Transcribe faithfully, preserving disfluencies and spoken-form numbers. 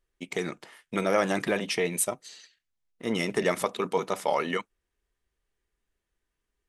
che non, non aveva neanche la licenza, e niente, gli hanno fatto il portafoglio.